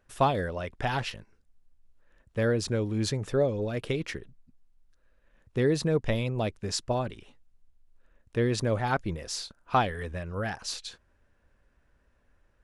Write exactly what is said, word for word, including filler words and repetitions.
fire like passion. There is no losing throw like hatred. There is no pain like this body. There is no happiness higher than rest.